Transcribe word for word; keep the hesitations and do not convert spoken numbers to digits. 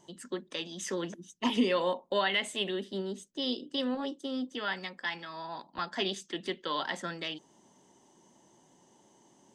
作ったり掃除したりを終わらせる日にして、で、もう一日はなんかあの、まあ彼氏とちょっと遊んだり